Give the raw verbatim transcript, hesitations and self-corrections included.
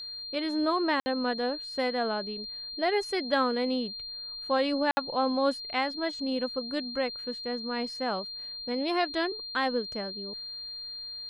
"It is no matter, mother," said Aladdin. "Let us sit down and eat, for you have almost as much need of a good breakfast as myself. When we have done, I will tell you."